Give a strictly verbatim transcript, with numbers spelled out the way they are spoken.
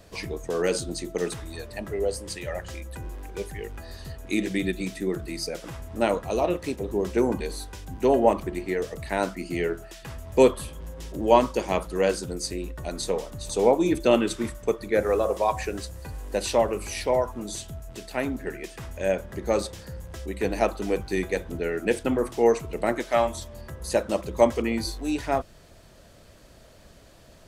you go for a residency, whether it's be a temporary residency or actually to live here, either be the D two or the D seven. Now, a lot of people who are doing this don't want to be here or can't be here, but want to have the residency and so on. So what we've done is we've put together a lot of options that sort of shortens the time period, uh, because we can help them with the, getting their N I F number, of course, with their bank accounts, setting up the companies. We have